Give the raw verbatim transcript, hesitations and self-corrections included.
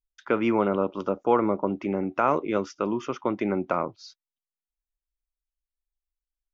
que viuen a la plataforma continental i als talussos continentals.